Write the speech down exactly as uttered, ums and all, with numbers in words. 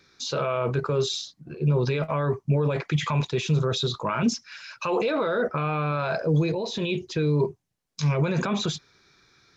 uh, because you know they are more like pitch competitions versus grants. However, uh, we also need to, uh, when it comes to